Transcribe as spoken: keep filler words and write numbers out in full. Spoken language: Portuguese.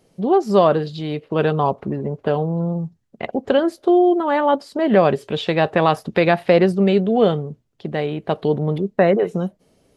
duas horas de Florianópolis, então é, o trânsito não é lá dos melhores para chegar até lá, se tu pegar férias do meio do ano, que daí tá todo mundo de férias, né?